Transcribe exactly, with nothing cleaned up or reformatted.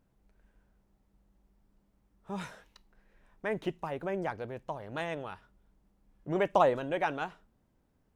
แม่งคิดไปก็แม่งอยากจะไปต่อยแม่งว่ะมึงไปต่อยมันด้วยกันมะ